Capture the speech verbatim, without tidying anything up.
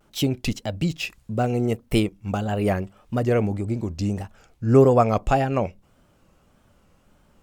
chieng' tich abich bang' nyithi mbalariany ma Jaramogi Oginga Odinga loro wang' apaya no